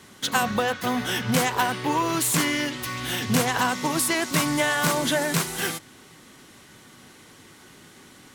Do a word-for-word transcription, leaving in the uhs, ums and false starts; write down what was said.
Об этом не отпустит, не отпустит меня уже.